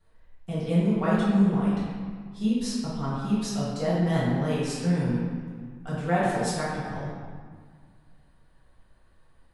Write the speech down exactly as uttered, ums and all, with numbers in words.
And in the white moonlight, heaps upon heaps of dead men lay strewn, a dreadful spectacle.